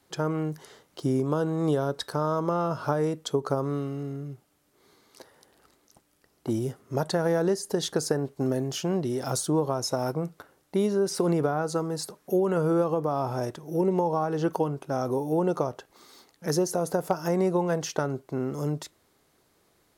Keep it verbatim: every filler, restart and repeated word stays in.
Tam kimanyat kama haitukam. Die materialistisch gesinnten Menschen, die Asuras, sagen, dieses Universum ist ohne höhere Wahrheit, ohne moralische Grundlage, ohne Gott. Es ist aus der Vereinigung entstanden und